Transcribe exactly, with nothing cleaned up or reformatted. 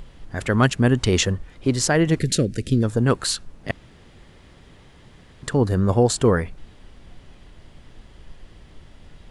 After much meditation, he decided to consult the King of the Nooks, and told him the whole story.